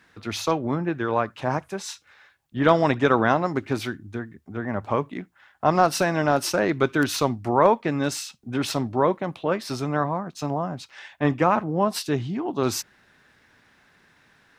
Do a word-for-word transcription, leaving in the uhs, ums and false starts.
but they're so wounded, they're like cactus. You don't want to get around them because they're, they're, they're going to poke you. I'm not saying they're not saved, but there's some brokenness, there's some broken places in their hearts and lives. And God wants to heal those.